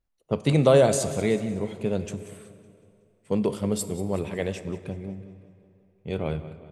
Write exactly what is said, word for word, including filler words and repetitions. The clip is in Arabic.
طب تيجي نضيع السفرية دي، نروح كده نشوف فندق خمس نجوم ولا حاجة، نعيش ملوك كام يوم؟ ايه رأيك؟